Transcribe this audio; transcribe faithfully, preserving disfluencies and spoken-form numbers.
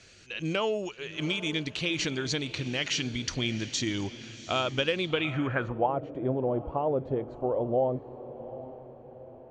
no immediate indication there's any connection between the two, uh, but anybody who has watched Illinois politics for a long